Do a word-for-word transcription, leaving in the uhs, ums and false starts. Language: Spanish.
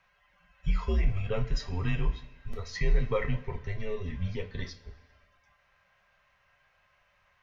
Hijo de inmigrantes obreros, nació en el barrio porteño de Villa Crespo.